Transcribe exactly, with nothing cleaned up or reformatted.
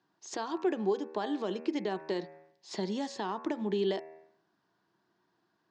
சாப்பிடும்போது பல் வலிக்குது டாக்டர், சரியா சாப்பிட முடியல.